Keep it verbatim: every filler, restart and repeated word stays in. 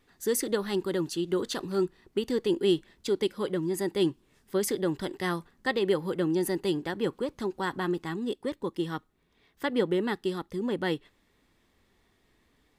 Dưới sự điều hành của đồng chí Đỗ Trọng Hưng, Bí thư Tỉnh ủy, Chủ tịch Hội đồng Nhân dân tỉnh, với sự đồng thuận cao, các đại biểu Hội đồng Nhân dân tỉnh đã biểu quyết thông qua ba mươi tám nghị quyết của kỳ họp. Phát biểu bế mạc kỳ họp thứ mười bảy,